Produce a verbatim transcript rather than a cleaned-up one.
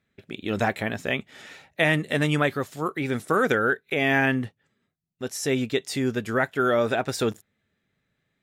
me, you know, that kind of thing. And, and then you might go for even further. And let's say you get to the director of episode